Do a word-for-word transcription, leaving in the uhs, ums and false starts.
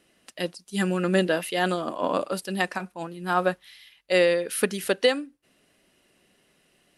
at de her monumenter er fjernet, og også den her kampvogn i Narva. Øh, fordi for dem,